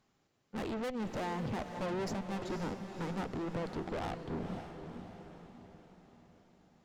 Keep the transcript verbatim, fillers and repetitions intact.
Like even if they are help for you, sometimes you not, might not be able to go out to